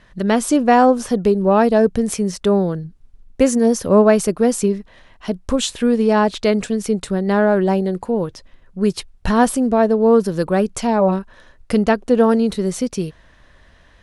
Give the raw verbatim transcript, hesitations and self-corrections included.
The massive valves had been wide open since dawn. Business, always aggressive, had pushed through the arched entrance into a narrow lane and court, which, passing by the walls of the great tower, conducted on into the city.